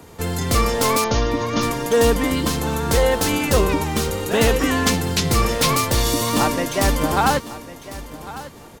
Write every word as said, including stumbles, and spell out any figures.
Baby, baby, oh, baby, I bet that's hot.